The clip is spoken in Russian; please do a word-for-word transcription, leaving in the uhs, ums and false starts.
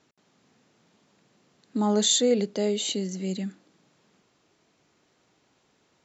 малыши и летающие звери